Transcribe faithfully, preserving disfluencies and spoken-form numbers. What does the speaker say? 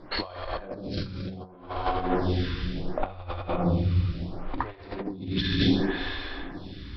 like uh,